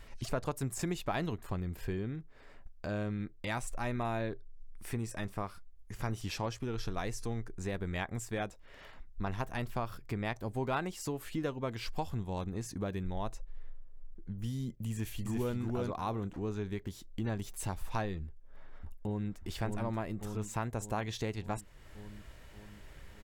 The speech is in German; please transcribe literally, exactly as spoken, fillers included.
Ich war trotzdem ziemlich beeindruckt von dem Film. Ähm, erst einmal finde ich es einfach, fand ich die schauspielerische Leistung sehr bemerkenswert. Man hat einfach gemerkt, obwohl gar nicht so viel darüber gesprochen worden ist, über den Mord, wie diese Figuren, diese Figuren also Abel und Ursel, wirklich innerlich zerfallen. Und ich fand es einfach mal interessant, dass dargestellt wird, was...